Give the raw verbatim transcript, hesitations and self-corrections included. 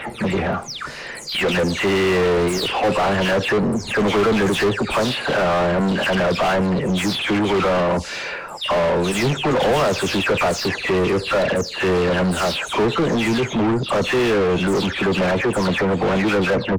Ja, jamen det, jeg tror bare, han er den, den rytter med det bedste prins. Uh, han, han er bare en, en jysk-rytter, og, og en lille smule overrasket, synes jeg faktisk, efter at uh, han har skuffet en lille smule, og det uh, lyder måske lidt mærkeligt, når man tænker på, at han alligevel vandt med